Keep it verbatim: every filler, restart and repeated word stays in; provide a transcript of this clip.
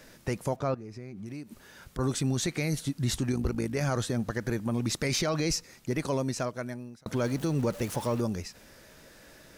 take vokal guys ya. Jadi produksi musik kayaknya di studio yang berbeda harus yang pakai treatment lebih spesial guys. Jadi kalau misalkan yang satu lagi tuh buat take vokal doang guys.